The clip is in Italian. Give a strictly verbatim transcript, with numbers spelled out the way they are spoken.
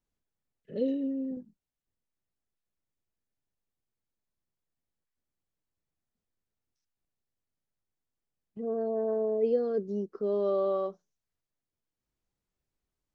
Eh, eh, io dico